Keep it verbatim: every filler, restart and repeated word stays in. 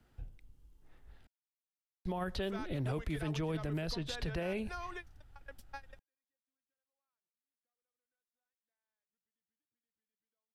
Martin, and hope you've enjoyed the message today.